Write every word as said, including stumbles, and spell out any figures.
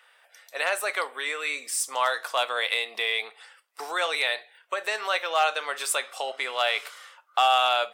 And it has, like, a really smart, clever ending. Brilliant. But then, like, a lot of them are just, like, pulpy, like, uh,